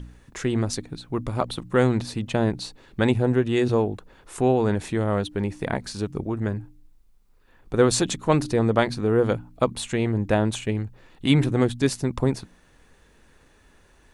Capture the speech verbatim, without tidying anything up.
Tree massacres would perhaps have grown to see giants, many hundred years old, fall in a few hours beneath the axes of the woodmen. But there was such a quantity on the banks of the river, upstream and downstream, even to the most distant points of